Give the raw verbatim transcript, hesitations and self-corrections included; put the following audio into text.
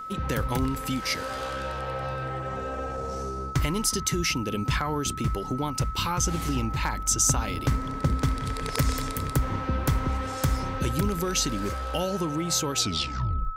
their own future. An institution that empowers people who want to positively impact society. A university with all the resources